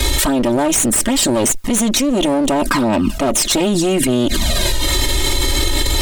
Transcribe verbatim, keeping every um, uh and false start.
Find a licensed specialist. Visit juvederm dot com. That's J U V